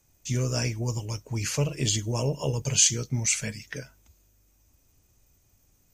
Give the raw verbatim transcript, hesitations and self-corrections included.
La pressió d'aigua de l'aqüífer és igual a la pressió atmosfèrica.